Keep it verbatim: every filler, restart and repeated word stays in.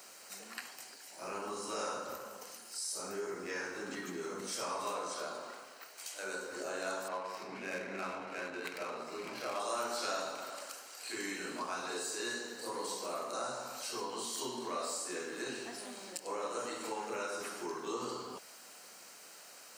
Aramızda sanıyorum geldim bilmiyorum. Çağlarca. Evet bir ayağa kalksın. Nermin Hanım kendini tanıtın. Çağlarca köyünün mahallesi Toroslar'da. Çoğunuz Sulturas diyebilir. Orada bir kooperatif kurdu.